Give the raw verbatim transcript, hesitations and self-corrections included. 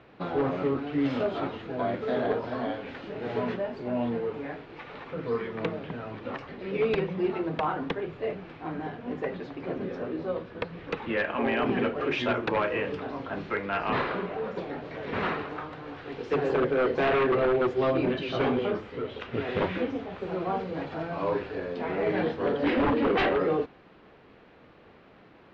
four thirteen and six forty-four, along with thirty-one town. You're leaving the bottom pretty thick on that. Is that just because it's a result? Yeah, I mean, I'm going to push that right in and bring that up. So the battery level was low in that shot. Okay.